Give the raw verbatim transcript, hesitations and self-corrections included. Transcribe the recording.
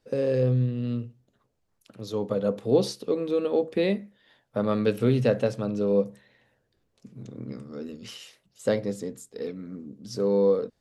ähm, so bei der Brust irgend so eine O P, weil man befürchtet hat, dass man so, äh, ich, ich sage das jetzt, ähm, so